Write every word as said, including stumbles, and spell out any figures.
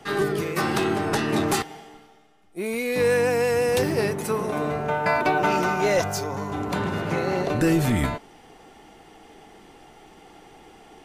David